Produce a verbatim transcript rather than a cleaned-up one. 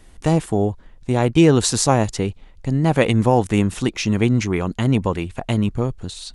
Therefore, the ideal of society can never involve the infliction of injury on anybody for any purpose.